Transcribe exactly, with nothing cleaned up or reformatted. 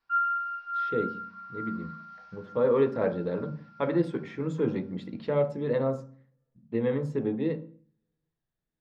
şey ne bileyim mutfağı öyle tercih ederdim. Ha bir de sö- şunu söyleyecektim işte iki artı bir en az dememin sebebi